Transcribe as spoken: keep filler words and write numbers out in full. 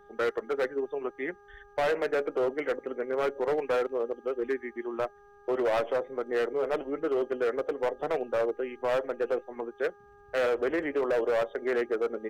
ഉണ്ടായിട്ടുണ്ട്. കഴിഞ്ഞ ദിവസങ്ങളൊക്കെയും പായം പഞ്ചായത്ത് രോഗികളുടെ എണ്ണത്തിൽ ഗണ്യമായി കുറവുണ്ടായിരുന്നു എന്നുള്ളത് വലിയ രീതിയിലുള്ള ഒരു ആശ്വാസം തന്നെയായിരുന്നു. എന്നാൽ വീണ്ടും രോഗികളുടെ എണ്ണത്തിൽ വർധന ഉണ്ടാകുന്നത് ഈ പായം പഞ്ചായത്തെ സംബന്ധിച്ച് വലിയ രീതിയിലുള്ള ഒരു ആശങ്കയിലേക്ക് തന്നെ